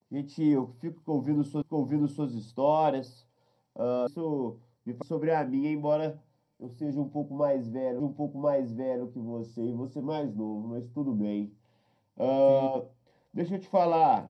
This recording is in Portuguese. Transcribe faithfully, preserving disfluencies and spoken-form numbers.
Gente, eu fico ouvindo suas, ouvindo suas histórias. Uh, isso me fala sobre a minha, embora eu seja um pouco mais velho, um pouco mais velho que você e você mais novo, mas tudo bem. Uh, deixa eu te falar.